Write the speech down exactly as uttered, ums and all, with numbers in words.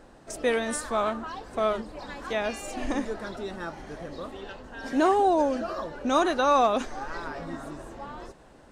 Experience for for yes. Did your country have the temple? No, no. Not at all. Ah,